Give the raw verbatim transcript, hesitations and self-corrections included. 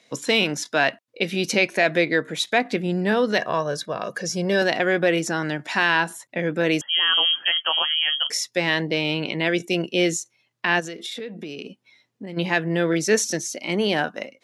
things. But if you take that bigger perspective, you know that all is well, because you know that everybody's on their path, everybody's expanding, and everything is as it should be. Then you have no resistance to any of it.